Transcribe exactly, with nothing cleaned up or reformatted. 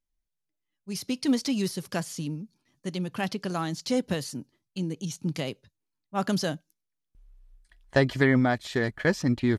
We speak to Mister Yusuf Kassim, the Democratic Alliance chairperson in the Eastern Cape. Welcome, sir. Thank you very much, uh, Chris, and to your